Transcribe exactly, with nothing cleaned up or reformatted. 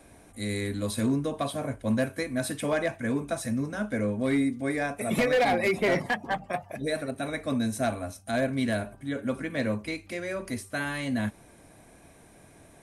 Eh, lo segundo, paso a responderte. Me has hecho varias preguntas en una, pero voy, voy a tratar, en general, de, en general. Voy a tratar de condensarlas. A ver, mira, lo primero, ¿qué, qué veo que está en